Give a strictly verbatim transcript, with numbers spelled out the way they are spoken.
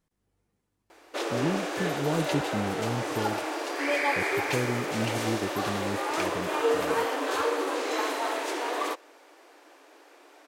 Why ditching your own code by preparing easily that you're going to use code?